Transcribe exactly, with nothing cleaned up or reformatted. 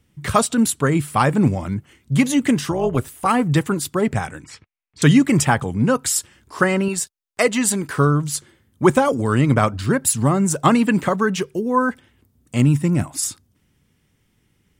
Custom Spray five in one gives you control with five different spray patterns, so you can tackle nooks, crannies, edges, and curves without worrying about drips, runs, uneven coverage, or anything else.